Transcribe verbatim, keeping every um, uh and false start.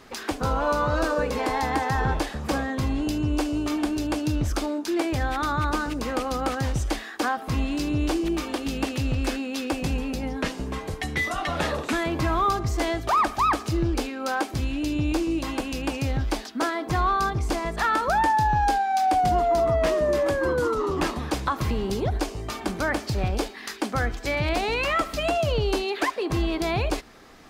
Oh yeah, feliz cumpleaños a Fi. My dog says to you, a Fi. My dog says, ah woo. A Fi, birthday, birthday.